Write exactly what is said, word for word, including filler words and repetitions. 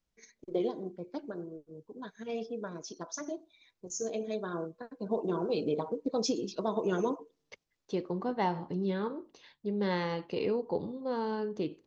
Thì đấy là một cái cách mà cũng là hay khi mà chị đọc sách ấy. Ngày xưa em hay vào các cái hội nhóm để để đọc ấy. Thế còn chị, chị có vào hội nhóm không? Chị cũng có vào hội nhóm, nhưng mà kiểu cũng ờ, thì